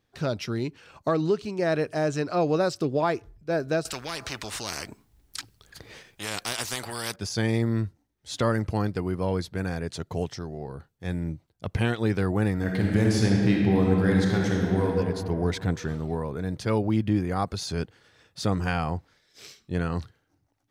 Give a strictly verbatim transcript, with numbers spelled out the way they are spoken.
country are looking at it as in, oh, well, that's the white that that's the white people flag. Yeah, I, I think we're at the same starting point that we've always been at. It's a culture war, and apparently they're winning. They're convincing people in the greatest country in the world that it's the worst country in the world. And until we do the opposite somehow, you know.